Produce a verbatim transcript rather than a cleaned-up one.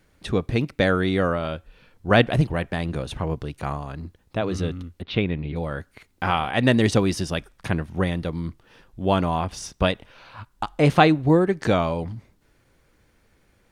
to a pink berry or a red. I think red mango is probably gone. That was mm-hmm. a, a chain in New York. Uh, and then there's always this like kind of random one-offs. But if I were to go,